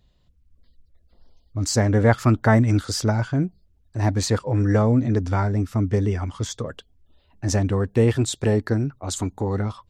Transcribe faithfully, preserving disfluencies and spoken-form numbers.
Want ze zijn de weg van Kain ingeslagen en hebben zich om loon in de dwaling van Biliam gestort en zijn door het tegenspreken als van Korach